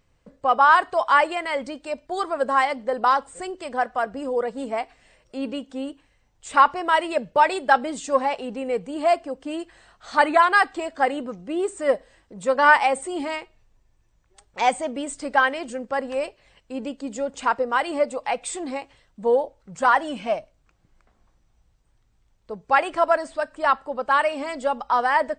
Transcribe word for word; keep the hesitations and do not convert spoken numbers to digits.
पवार तो आईएनएलडी के पूर्व विधायक दिलबाग सिंह के घर पर भी हो रही है ईडी की छापेमारी। ये बड़ी दबिश जो है ईडी ने दी है, क्योंकि हरियाणा के करीब बीस जगह ऐसी हैं, ऐसे बीस ठिकाने जिन पर ये ईडी की जो छापेमारी है, जो एक्शन है, वो जारी है। तो बड़ी खबर इस वक्त की आपको बता रहे हैं, जब अवैध